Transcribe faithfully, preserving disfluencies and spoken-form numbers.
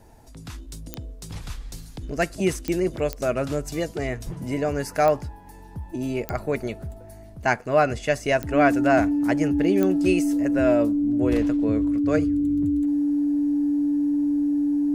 Ну, такие скины просто разноцветные. Зеленый скаут и охотник. Так, ну ладно, сейчас я открываю тогда один премиум кейс. Это более такой крутой.